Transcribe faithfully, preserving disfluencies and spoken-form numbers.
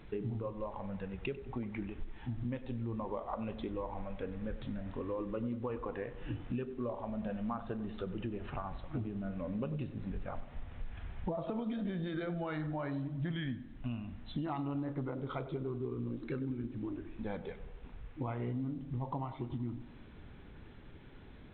tey mu doon loo xamante ni képp kuy jullit métti lu na ko am na ci loo xamante ni métti nañ ko lool ba ñuy boycotté lépp loo xamante ni marchandise la bu jógee France ak yu mel noonu ban gis-gis nga ci am. waaw sama gis-gis yi de mooy mooy jullit yi suñu àndoon nekk benn xàccandoo dóorandoo kenn mënu leen ci monde bi. jaajëf waaye ñun dafa commencé ci ñun.